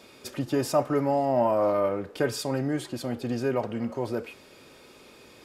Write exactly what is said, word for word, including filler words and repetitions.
Expliquer simplement euh, quels sont les muscles qui sont utilisés lors d'une course d'appui.